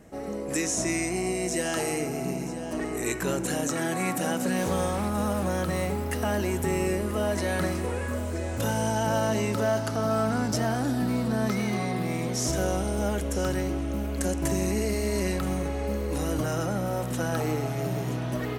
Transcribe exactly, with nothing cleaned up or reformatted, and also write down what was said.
दिसी जाए ए कथा जानी था प्रेम माने खाली देवा जाने पाइबा कौन जानी नहीं निसर्त रे तते भल पाए।